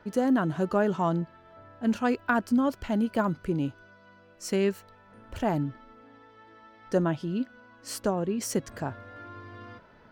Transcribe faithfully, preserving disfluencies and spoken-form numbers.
Gyda'n anhygoel hon yn rhoi adnodd pen i gamp i ni, sef Pren. Dyma hi, stori Sitka.